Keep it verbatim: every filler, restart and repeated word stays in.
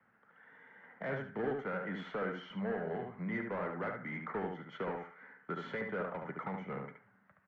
As Balta is so small, nearby Rugby calls itself the centre of the continent.